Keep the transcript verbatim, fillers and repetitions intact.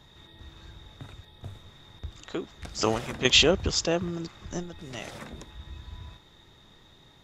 Cool. So when he picks you up, you'll stab him in the, in the neck.